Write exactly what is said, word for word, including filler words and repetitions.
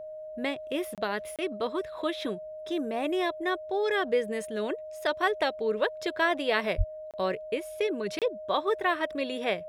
मैं इस बात से बहुत खुश हूँ कि मैंने अपना पूरा बिज़नेस लोन सफलतापूर्वक चुका दिया है और इससे मुझे बहुत राहत मिली है।